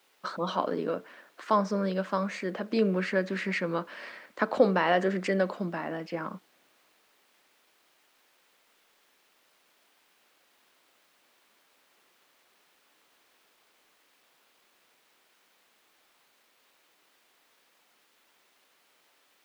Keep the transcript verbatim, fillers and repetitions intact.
很好的一个放松的一个方式，它并不是就是什么，它空白了就是真的空白了这样。